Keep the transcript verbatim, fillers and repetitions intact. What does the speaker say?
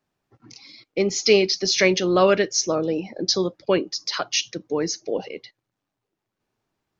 Instead, the stranger lowered it slowly until the point touched the boy's forehead.